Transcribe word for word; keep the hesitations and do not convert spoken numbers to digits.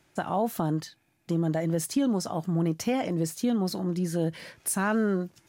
Der Aufwand, den man da investieren muss, auch monetär investieren muss, um diese Zahn